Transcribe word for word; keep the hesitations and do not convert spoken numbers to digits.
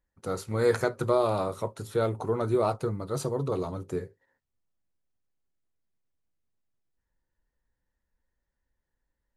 انت اسمه ايه، خدت بقى خبطت فيها الكورونا دي وقعدت من المدرسة برضو ولا عملت ايه؟